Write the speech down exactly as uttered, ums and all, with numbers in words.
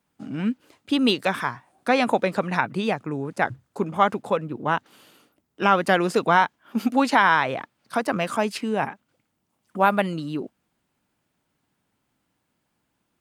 พี่มิกอะค่ะก็ยังคงเป็นคำถามที่อยากรู้จากคุณพ่อทุกคนอยู่ว่าเราจะรู้สึกว่าผู้ชายอะเขาจะไม่ค่อยเชื่อว่ามันมีอยู่